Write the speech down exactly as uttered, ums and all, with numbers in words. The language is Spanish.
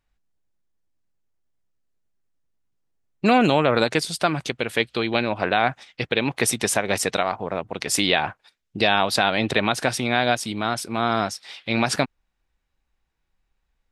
No, no, la verdad que eso está más que perfecto y bueno, ojalá, esperemos que sí te salga ese trabajo, ¿verdad? Porque sí, ya, ya, o sea, entre más casting hagas y más, más, en más